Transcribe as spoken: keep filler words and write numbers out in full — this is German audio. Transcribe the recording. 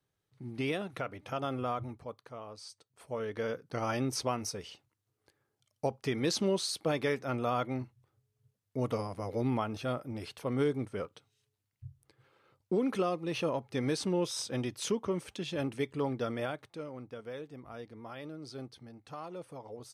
Der Kapitalanlagen-Podcast Folge dreiundzwanzig. Optimismus bei Geldanlagen oder warum mancher nicht vermögend wird. Unglaublicher Optimismus in die zukünftige Entwicklung der Märkte und der Welt im Allgemeinen sind mentale Voraussetzungen